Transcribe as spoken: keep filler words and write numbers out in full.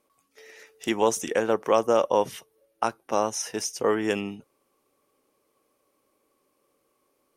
He was the elder brother of Akbar's historian